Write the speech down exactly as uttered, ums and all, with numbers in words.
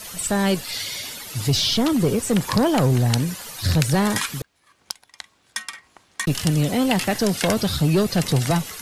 סייד, ושם בעצם כל העולם חזה, כנראה להקת ההופעות החיות הטובה